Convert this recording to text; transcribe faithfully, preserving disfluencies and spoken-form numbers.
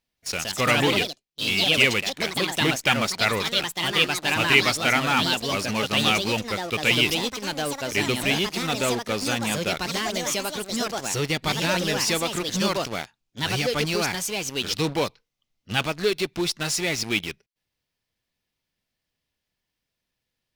Скоро будет. И, девочка, будь там осторожна. Смотри по сторонам. Возможно, на обломках кто-то есть. Предупредительно до указания так. Судя по данным, все вокруг мертво. Но я поняла. Жду бот. На подлете пусть на связь выйдет.